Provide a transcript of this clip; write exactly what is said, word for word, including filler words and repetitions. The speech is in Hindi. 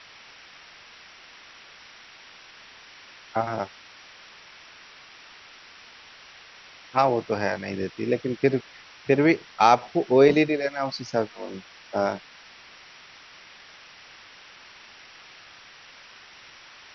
हाँ हाँ। हाँ वो तो है, नहीं देती, लेकिन फिर फिर भी आपको ऑयली नहीं रहना उस हिसाब से बोल- हाँ